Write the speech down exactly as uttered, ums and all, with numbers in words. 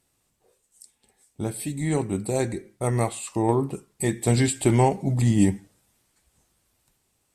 La figure de Dag Hammarskjöld est injustement oubliée.